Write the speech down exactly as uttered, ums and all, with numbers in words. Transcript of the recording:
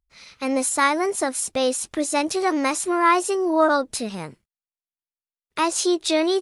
and the silence of space presented a mesmerizing world to him. As he journeyed